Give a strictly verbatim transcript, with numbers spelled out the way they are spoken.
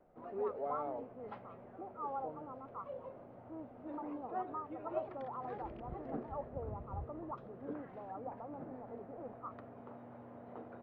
ว้าวไม่เอาอะไรทั้งนั้นนะคะคือคือมันเหนื่อยมากแล้วก็ไปเจออะไรแบบนี้คือมันไม่โอเคอะค่ะแล้วก็ไม่อยากอยู่ที่นี่แล้วอยากได้เงินทุนอยากไปอยู่ที่อื่นค่ะ